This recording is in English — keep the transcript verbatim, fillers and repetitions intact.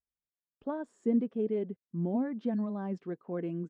PLOS syndicated more generalized recordings